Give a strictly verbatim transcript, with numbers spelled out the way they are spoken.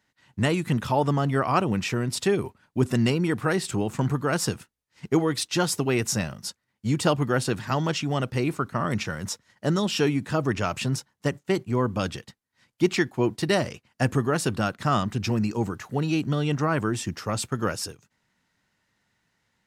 Now you can call them on your auto insurance too with the Name Your Price tool from Progressive. It works just the way it sounds. You tell Progressive how much you want to pay for car insurance, and they'll show you coverage options that fit your budget. Get your quote today at Progressive dot com to join the over twenty-eight million drivers who trust Progressive.